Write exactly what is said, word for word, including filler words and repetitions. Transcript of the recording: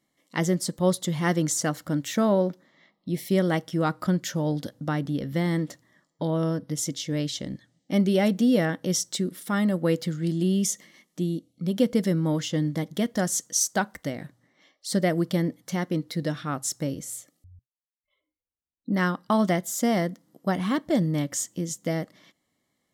As opposed to having self-control, you feel like you are controlled by the event or the situation. And the idea is to find a way to release the negative emotion that get us stuck there so that we can tap into the heart space. Now, all that said, what happened next is that